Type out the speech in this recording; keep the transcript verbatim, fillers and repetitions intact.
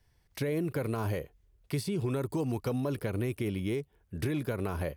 Train کرنا ہے، کسی ہنر کو مکمل کرنے کے لیے ڈرل کرنا ہے۔